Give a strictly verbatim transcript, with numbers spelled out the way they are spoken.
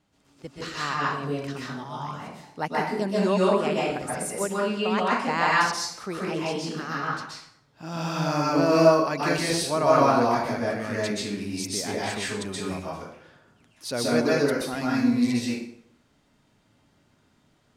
The part where we come alive. Like, like in, in your, your creative process. process. What do you like, like about creating art? Uh, well, I guess, I guess what, what I like about creativity is the actual doing of it. So, so whether, whether it's playing music,